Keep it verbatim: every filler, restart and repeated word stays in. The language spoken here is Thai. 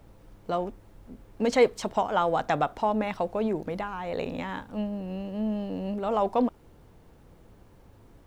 แล้วไม่ใช่เฉพาะเราอะแต่แบบพ่อแม่เขาก็อยู่ไม่ได้อะไรเงี้ยแล้วเราก็